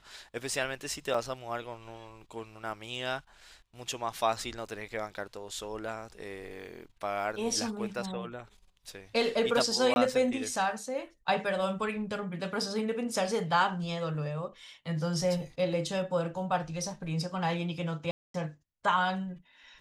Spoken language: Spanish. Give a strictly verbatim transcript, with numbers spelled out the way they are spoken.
Especialmente si te vas a mudar con un- con una amiga, mucho más fácil, no tenés que bancar todo sola, eh, pagar Eso las cuentas mismo. sola. Sí. El, el Y proceso tampoco de vas a sentir. independizarse, ay, perdón por interrumpirte, el proceso de independizarse da miedo luego. Sí. Entonces, el hecho de poder compartir esa experiencia con alguien y que no te haga ser tan